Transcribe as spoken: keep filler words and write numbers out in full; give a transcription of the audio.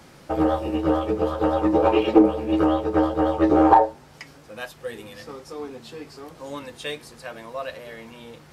So that's breathing in it. So it's all in the cheeks, huh? All in the cheeks. It's having a lot of air in here.